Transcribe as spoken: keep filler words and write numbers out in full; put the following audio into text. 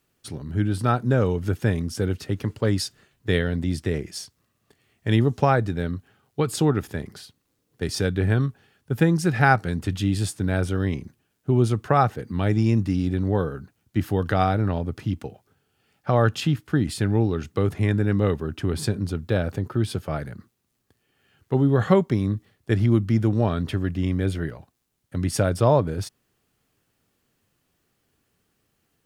who does not know of the things that have taken place there in these days? And he replied to them, What sort of things? They said to him, The things that happened to Jesus the Nazarene, who was a prophet, mighty in deed and word, before God and all the people. How our chief priests and rulers both handed him over to a sentence of death and crucified him. But we were hoping that he would be the one to redeem Israel. And besides all this,